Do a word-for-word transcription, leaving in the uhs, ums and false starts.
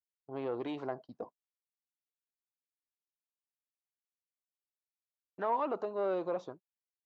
medio gris, blanquito. No, lo tengo de decoración.